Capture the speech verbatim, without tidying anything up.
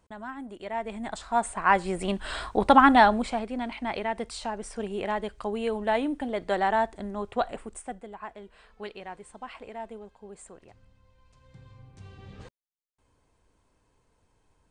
أنا ما عندي إرادة، هن أشخاص عاجزين. وطبعا مشاهدينا نحن إرادة الشعب السوري هي إرادة قوية، ولا يمكن للدولارات أنه توقف وتسد العقل والإرادة. صباح الإرادة والقوة سوريا.